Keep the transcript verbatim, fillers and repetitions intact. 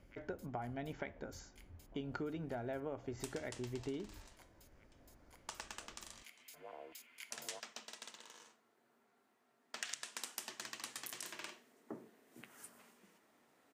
affected by many factors, including their level of physical activity,